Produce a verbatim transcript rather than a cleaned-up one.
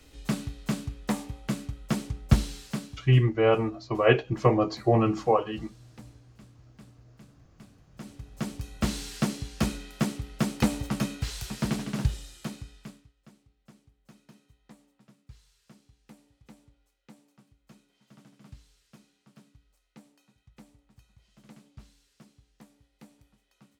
Betrieben werden, soweit Informationen vorliegen.